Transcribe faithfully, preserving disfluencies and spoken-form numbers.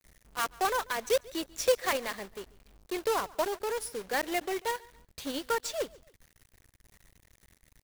ଆପଣ ଆଜି କିଛି ଖାଇନାହାନ୍ତି, କିନ୍ତୁ ଆପଣଙ୍କର ସୁଗାର ଲେବଲଟା ଠିକ୍ ଅଛି।